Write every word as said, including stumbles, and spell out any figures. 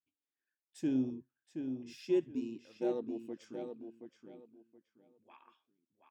to to should be available for treatment. Wow.